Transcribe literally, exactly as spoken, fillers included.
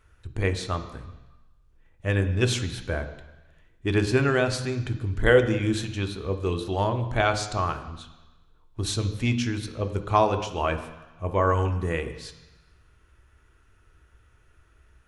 to pay something. And in this respect, it is interesting to compare the usages of those long past times with some features of the college life of our own days.